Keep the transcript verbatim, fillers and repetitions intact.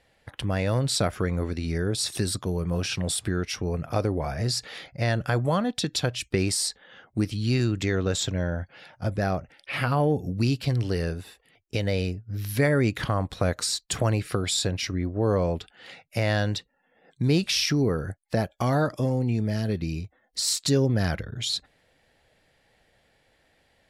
my own suffering over the years, physical, emotional, spiritual, and otherwise. And I wanted to touch base with you, dear listener, about how we can live in a very complex twenty-first century world and make sure that our own humanity still matters.